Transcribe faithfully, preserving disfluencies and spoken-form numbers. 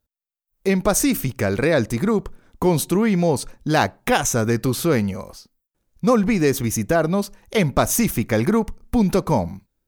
En Pacifical Realty Group construimos la casa de tus sueños. No olvides visitarnos en pacifical group punto com.